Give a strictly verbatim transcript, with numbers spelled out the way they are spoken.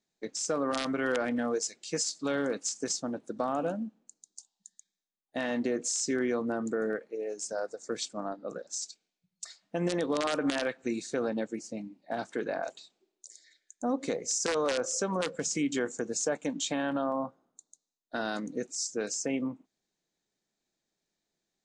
accelerometer I know is a Kistler. It's this one at the bottom. And its serial number is uh, the first one on the list. And then it will automatically fill in everything after that. Okay, so a similar procedure for the second channel. Um, it's the same